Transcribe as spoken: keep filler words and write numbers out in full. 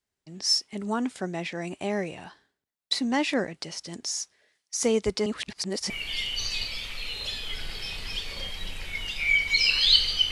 and one for measuring area. To measure a distance, say the distance